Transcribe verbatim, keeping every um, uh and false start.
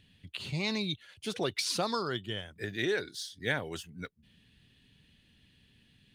canny, just like summer again. It is. Yeah, it was